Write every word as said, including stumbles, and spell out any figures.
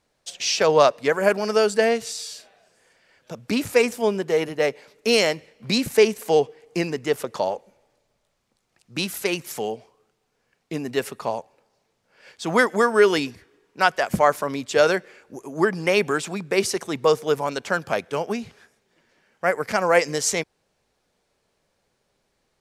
show up. You ever had one of those days? But be faithful in the day-to-day and be faithful in the difficult. Be faithful in the difficult. So we're we're really not that far from each other. We're neighbors. We basically both live on the turnpike, don't we? Right? We're kind of right in this same